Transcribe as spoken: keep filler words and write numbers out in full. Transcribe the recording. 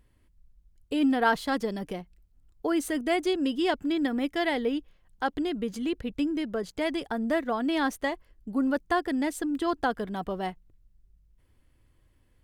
एह् निराशाजनक ऐ। होई सकदा ऐ जे मिगी अपने नमें घरै लेई अपने बिजली फिटिंग दे बजटै दे अंदर रौह्ने आस्तै गुणवत्ता कन्नै समझौता करना पवै।